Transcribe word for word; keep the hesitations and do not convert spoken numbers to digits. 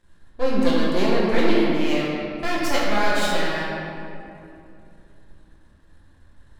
We've done a deal of brilliant here. Don't take my share.